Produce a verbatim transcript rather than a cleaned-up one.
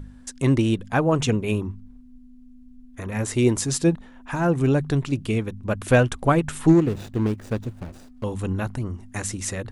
Indeed, I want your name." And as he insisted, Hal reluctantly gave it, but felt quite foolish to make such a fuss over nothing, as he said.